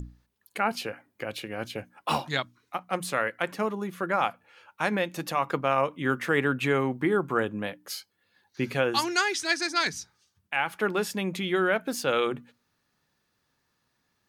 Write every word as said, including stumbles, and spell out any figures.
Gotcha. Gotcha. Gotcha. Oh, yep. I- I'm sorry. I totally forgot. I meant to talk about your Trader Joe beer bread mix because. Oh, nice, nice, nice, nice. After listening to your episode,